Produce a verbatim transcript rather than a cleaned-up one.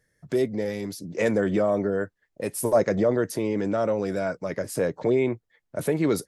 big names, and they're younger. It's like a younger team. And not only that, like I said, Queen, I think he was